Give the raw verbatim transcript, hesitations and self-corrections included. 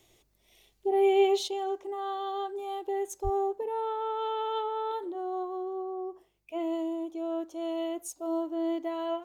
Prišiel k nám nebeskou bránou, keď Otec povedal